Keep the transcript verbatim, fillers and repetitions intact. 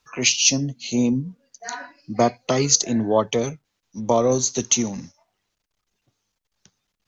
Christian hymn "Baptized in Water" borrows the tune.